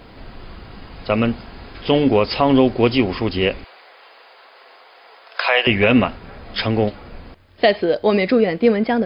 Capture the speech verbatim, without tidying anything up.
咱们中国沧州国际武术节开得圆满成功。在此，我们也祝愿丁文江的